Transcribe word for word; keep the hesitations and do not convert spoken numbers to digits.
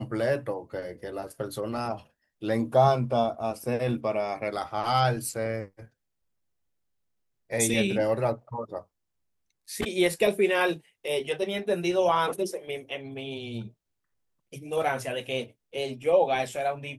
completo que, que las personas le encanta hacer para relajarse eh, y entre Sí, otras cosas. sí, y es que al final eh, yo tenía entendido antes en mi, en mi ignorancia de que el yoga, eso era un, di-